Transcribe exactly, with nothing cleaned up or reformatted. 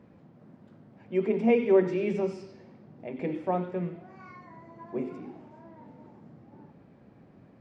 You can take your Jesus and confront them with you.